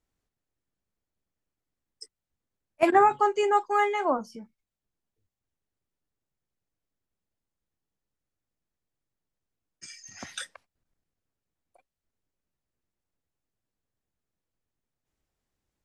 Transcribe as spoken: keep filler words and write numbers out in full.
Él no va a continuar con el negocio.